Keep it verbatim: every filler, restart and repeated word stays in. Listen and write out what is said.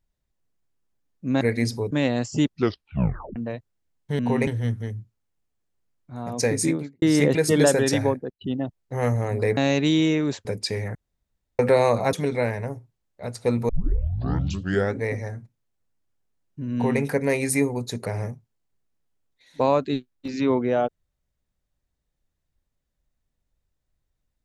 मैं लाइब्रेरीज बहुत। में सी प्लस है। हम्म। कोडिंग। हम्म हम्म। हाँ, अच्छा है क्योंकि सी। उसकी सी प्लस एचटीएल प्लस अच्छा लाइब्रेरी है। बहुत अच्छी है ना। हाँ हाँ लाइब्रेरी मेरी उस अच्छे हैं। और अ, आज मिल रहा है ना। आजकल बहुत भी आ गए हैं। हम्म, कोडिंग करना इजी हो चुका है। बहुत इजी हो गया।